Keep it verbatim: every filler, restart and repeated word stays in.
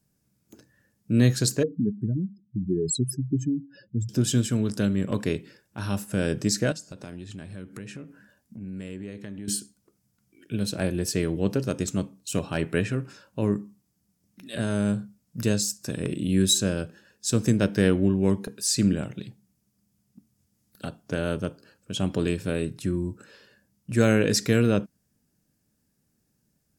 Next step in the pyramid will be the substitution. The substitution will tell me, okay, I have uh, this gas that I'm using at high pressure. Maybe I can use, let's, uh, let's say, water that is not so high pressure, or uh, just uh, use uh, something that uh, will work similarly. That, uh, that for example, if uh, you you are scared that